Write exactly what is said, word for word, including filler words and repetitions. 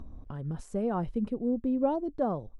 I must say I think it will be rather dull.